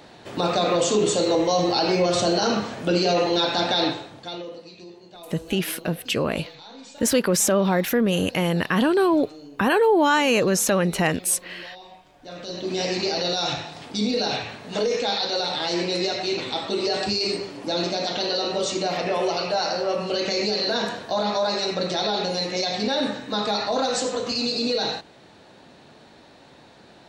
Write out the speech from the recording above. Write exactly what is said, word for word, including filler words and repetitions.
Maka Rasul sallallahu alaihi wasallam beliau mengatakan kalau begitu engkau the thief of joy. This week was so hard for me, and I don't know I don't know why it was so intense. Yang tentunya ini adalah inilah mereka adalah ainul yakin, haqqul yakin yang dikatakan dalam qasidah Habib Allah ada mereka ini adalah orang-orang yang berjalan dengan keyakinan, maka orang seperti ini inilah